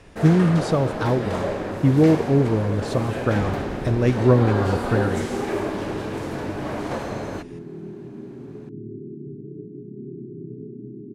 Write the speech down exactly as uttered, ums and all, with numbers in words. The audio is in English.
Cleaning himself outward, he rolled over on the soft ground and lay groaning on the prairie.